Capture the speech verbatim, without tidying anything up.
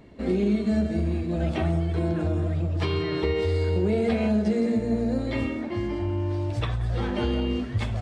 Bigger, bigger hunger will do.